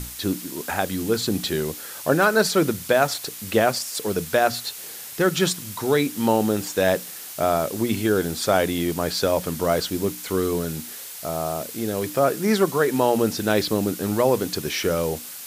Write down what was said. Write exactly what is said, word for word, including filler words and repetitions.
to have you listen to are not necessarily the best guests or the best. They're just great moments that uh, we here at Inside of You, myself and Bryce, we looked through and, uh, you know, we thought these were great moments and nice moments and relevant to the show.